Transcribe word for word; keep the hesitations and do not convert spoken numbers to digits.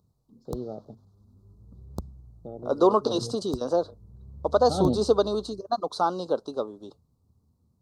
सही बात है, दोनों टेस्टी चीज है सर। और पता है सूजी से बनी हुई चीज है ना, नुकसान नहीं करती कभी भी।